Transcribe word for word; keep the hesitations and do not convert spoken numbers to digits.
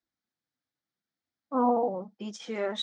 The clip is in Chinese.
哦，的确是。